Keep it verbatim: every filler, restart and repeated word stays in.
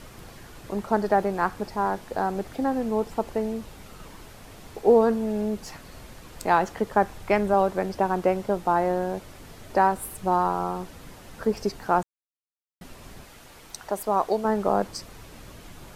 und konnte da den Nachmittag äh, mit Kindern in Not verbringen. Und ja, ich kriege gerade Gänsehaut, wenn ich daran denke, weil das war richtig krass. Das war, oh mein Gott,